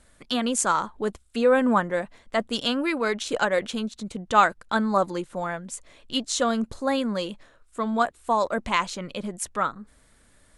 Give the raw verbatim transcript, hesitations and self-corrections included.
Annie saw, with fear and wonder, that the angry words she uttered changed into dark, unlovely forms, each showing plainly from what fault or passion it had sprung.